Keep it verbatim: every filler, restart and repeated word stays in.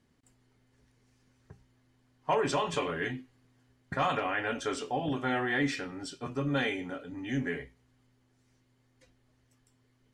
Horizontally, Cardine enters all the variations of the main Numi.